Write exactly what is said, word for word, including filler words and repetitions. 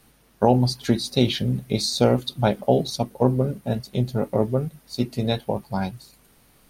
Roma Street station is served by all suburban and interurban City network lines.